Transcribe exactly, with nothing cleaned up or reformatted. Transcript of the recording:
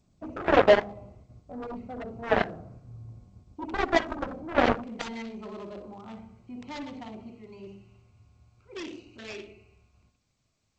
part of it and then pull it through. If you pull that from the floor, you can bend your knees a little bit more. If you can, you kind of keep your knees pretty straight.